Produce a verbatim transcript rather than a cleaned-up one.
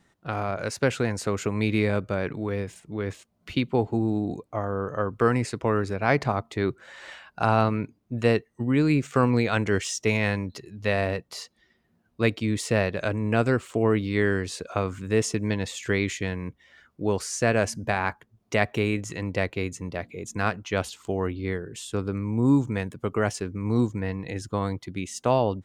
uh, especially in social media, but with with people who are, are Bernie supporters that I talk to, um, that really firmly understand that, like you said, another four years of this administration will set us back decades and decades and decades, not just four years. So the movement, the progressive movement, is going to be stalled